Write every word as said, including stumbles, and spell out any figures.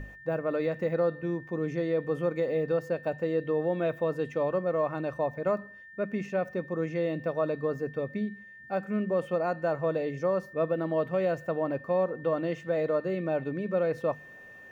در ولایت هرات دو پروژه بزرگ احداث قطعه دوم فاز چهارم راهن خاف-هرات و پیشرفت پروژه انتقال گاز تاپی اکنون با سرعت در حال اجراست و به نمادهای از توان کار، دانش و اراده مردمی برای ساخت